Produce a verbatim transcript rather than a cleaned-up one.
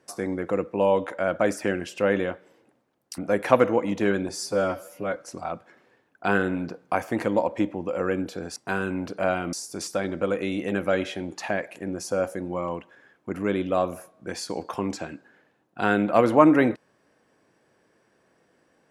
They've got a blog uh, based here in Australia. They covered what you do in this SurfFlex lab, and I think a lot of people that are into this and um, sustainability, innovation, tech in the surfing world would really love this sort of content. And I was wondering,